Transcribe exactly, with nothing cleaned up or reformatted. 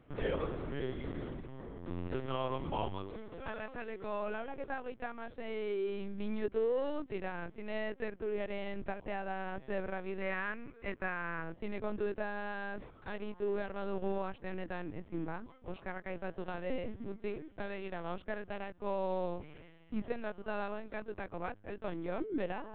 Arratsaldeko laurak eta hogeita hamasei minutu, tira, zine tertuliaren tartea da Zebra Bidean, eta zine kontuetaz aritu behar badugu aste honetan ezin ba, Oskarrak aipatu gabe utzi, eta begira, ba, Oskarretarako izendatuta dagoen kantutako bat, Elton John, bera,